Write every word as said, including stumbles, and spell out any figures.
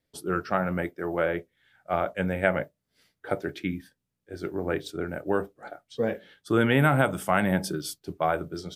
that are trying to make their way, uh, and they haven't cut their teeth as it relates to their net worth, perhaps. Right. So they may not have the finances to buy the business